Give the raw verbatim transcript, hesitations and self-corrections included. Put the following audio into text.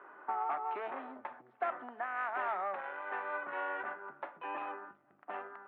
I can't stop now.